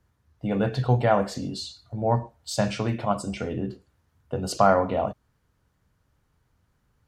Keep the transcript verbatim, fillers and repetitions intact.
The elliptical galaxies are more centrally concentrated than the spiral galaxies.